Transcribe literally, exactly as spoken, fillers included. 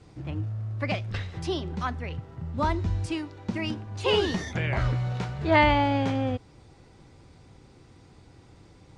Thing. Forget it. Team on three. One, two, three, team! There. Yay!